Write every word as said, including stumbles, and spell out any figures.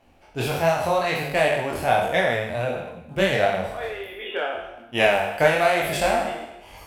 Dus we gaan gewoon even kijken hoe het gaat. Erwin, uh, ben je daar nog? Hoi, Misha. Ja, kan je mij even staan?